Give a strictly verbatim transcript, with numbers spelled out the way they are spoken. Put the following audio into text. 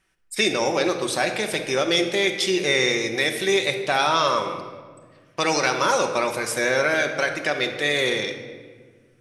Sí, no, bueno, tú sabes que efectivamente Chi- eh, Netflix está programado para ofrecer eh, prácticamente